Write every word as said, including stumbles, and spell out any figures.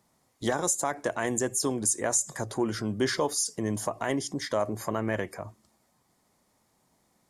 Jahrestag der Einsetzung des ersten katholischen Bischofs in den Vereinigten Staaten von Amerika.